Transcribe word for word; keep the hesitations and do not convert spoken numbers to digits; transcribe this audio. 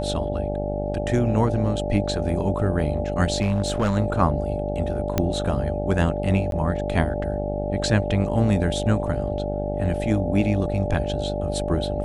Salt Lake. The two northernmost peaks of the Oquirrh Range are seen swelling calmly into the cool sky without any marked character, excepting only their snow crowns and a few weedy-looking patches of spruce and